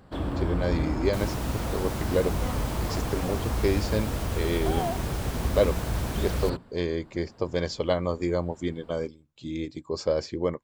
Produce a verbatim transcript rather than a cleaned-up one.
Chilena dividida en ese aspecto, porque claro, existen muchos que dicen, eh, claro, que estos, eh, que estos venezolanos, digamos, vienen a delinquir y cosas así. Bueno,